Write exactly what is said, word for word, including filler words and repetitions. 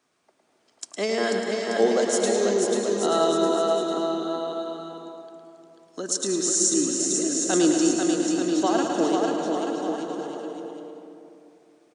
And, and oh, let's do, let's do, um, let's do C. I mean D. I mean D. I mean plot a point.